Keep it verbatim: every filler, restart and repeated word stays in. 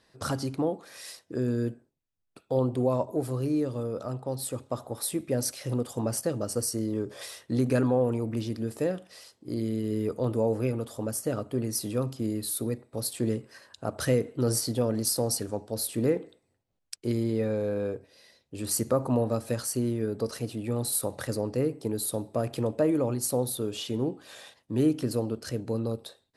Pratiquement, euh, on doit ouvrir euh, un compte sur Parcoursup et inscrire notre master. Bah, ça, c'est euh, légalement, on est obligé de le faire. Et on doit ouvrir notre master à tous les étudiants qui souhaitent postuler. Après, nos étudiants en licence, ils vont postuler. Et euh, je sais pas comment on va faire si euh, d'autres étudiants se sont présentés, qui ne sont pas, qui n'ont pas eu leur licence euh, chez nous, mais qu'ils ont de très bonnes notes.